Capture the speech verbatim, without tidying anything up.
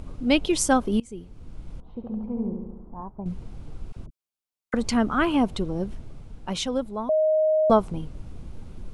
Make yourself easy, she continued, laughing. For the time I have to live, I shall live long. Love me.